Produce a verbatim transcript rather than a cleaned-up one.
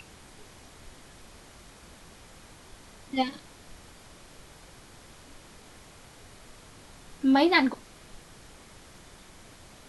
Dạ. Mấy dàn